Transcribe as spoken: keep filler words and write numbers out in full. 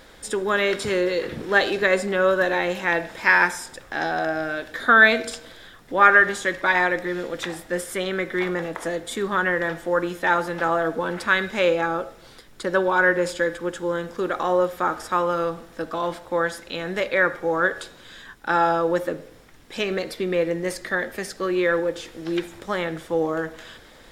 Just wanted to let you guys know that I had passed a current water district buyout agreement, which is the same agreement. It's a two hundred forty thousand dollars one-time payout to the water district, which will include all of Fox Hollow, the golf course, and the airport, uh, with a payment to be made in this current fiscal year, which we've planned for.